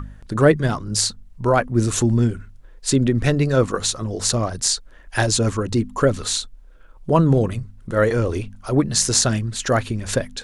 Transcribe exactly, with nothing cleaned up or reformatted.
The great mountains, bright with the full moon, seemed impending over us on all sides, as over a deep crevice. One morning, very early, I witnessed the same striking effect.